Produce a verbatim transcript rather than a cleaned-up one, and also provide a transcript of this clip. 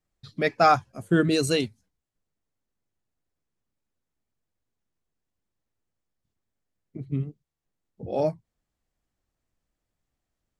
Como é que tá a firmeza aí? Uhum. Ó,